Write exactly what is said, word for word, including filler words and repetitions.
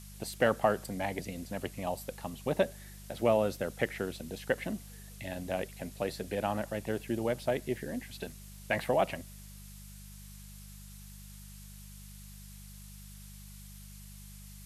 the spare parts and magazines and everything else that comes with it, as well as their pictures and description. And uh, you can place a bid on it right there through the website if you're interested. Thanks for watching.